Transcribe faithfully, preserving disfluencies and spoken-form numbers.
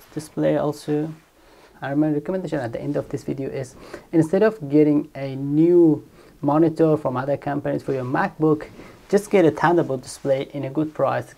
display also. And my recommendation at the end of this video is, instead of getting a new monitor from other companies for your MacBook, just get a Thunderbolt display in a good price.